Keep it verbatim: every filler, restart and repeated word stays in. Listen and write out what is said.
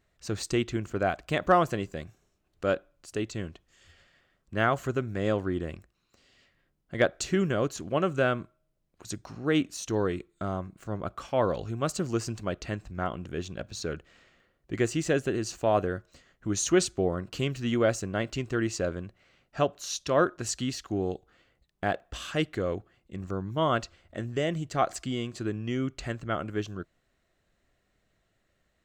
So stay tuned for that. Can't promise anything, but stay tuned. Now for the mail reading. I got two notes. One of them was a great story um, from a Carl who must have listened to my tenth Mountain Division episode, because he says that his father, who was Swiss-born, came to the U S in nineteen thirty-seven, helped start the ski school at Pico in Vermont, and then he taught skiing to the new tenth Mountain Division recruits.